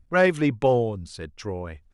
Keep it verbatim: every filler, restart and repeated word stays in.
"Bravely borne," said Troy.